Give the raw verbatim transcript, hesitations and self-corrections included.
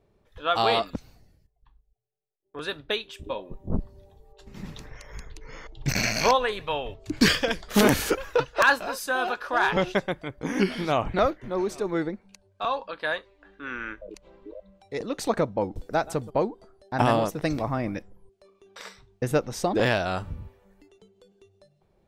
Did I uh, win? Was it beach ball? Volleyball! Has the server crashed? No. No, no, we're still moving. Oh, okay. Hmm. It looks like a boat. That's a boat? And then uh, what's the thing behind it? Is that the sun? Yeah.